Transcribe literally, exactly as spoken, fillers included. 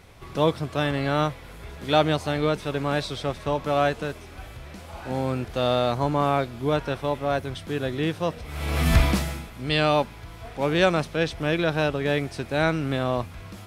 Trockentraining. Ich glaube, wir sind gut für die Meisterschaft vorbereitet und äh, haben auch gute Vorbereitungsspiele geliefert. Wir probieren das Bestmögliche dagegen zu tun. Wir